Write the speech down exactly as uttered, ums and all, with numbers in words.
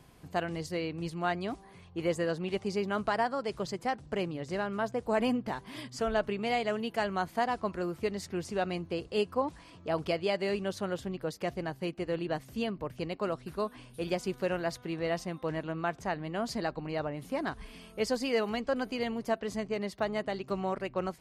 Lanzaron ese mismo año y desde dos mil dieciséis no han parado de cosechar premios. Llevan más de cuarenta. Son la primera y la única almazara con producción exclusivamente eco, y aunque a día de hoy no son los únicos que hacen aceite de oliva cien por ciento ecológico, ellas sí fueron las primeras en ponerlo en marcha, al menos en la Comunidad Valenciana. Eso sí, de momento no tienen mucha presencia en España, tal y como reconoce